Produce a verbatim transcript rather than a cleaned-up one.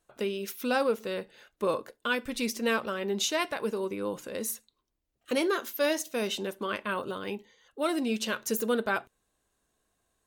the flow of the book, I produced an outline and shared that with all the authors. And in that first version of my outline, one of the new chapters, the one about